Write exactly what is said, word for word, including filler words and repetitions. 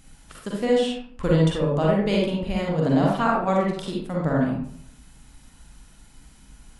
the fish, put into a buttered baking pan with enough hot water to keep from burning.